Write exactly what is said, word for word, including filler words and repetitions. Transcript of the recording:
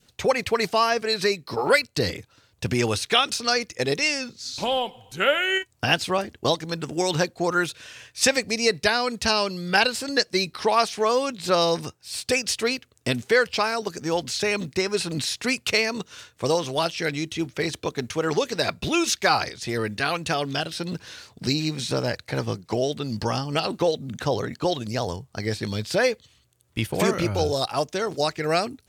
twenty twenty-five. It is a great day to be a Wisconsinite, and it is Hump Day. That's right. Welcome into the world headquarters, Civic Media, downtown Madison at the crossroads of State Street and Fairchild. Look at the old Sam Davison street cam. For those watching on YouTube, Facebook, and Twitter, look at that. Blue skies here in downtown Madison. Leaves uh, that kind of a golden brown, not golden color, golden yellow, I guess you might say. Before, a few people uh, out there walking around.